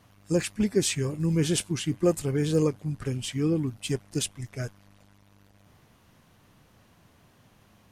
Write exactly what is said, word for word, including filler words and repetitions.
L'explicació només és possible a través de la comprensió de l'objecte explicat.